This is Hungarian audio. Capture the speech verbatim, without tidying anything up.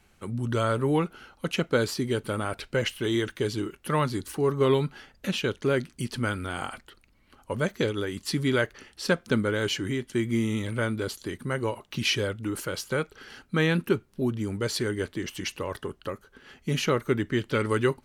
Budáról a Csepel-szigeten át Pestre érkező tranzitforgalom esetleg itt menne át. A vekerlei civilek szeptember első hétvégén rendezték meg a Kiserdőfesztet, melyen több pódiumbeszélgetést is tartottak. Én Sarkadi Péter vagyok,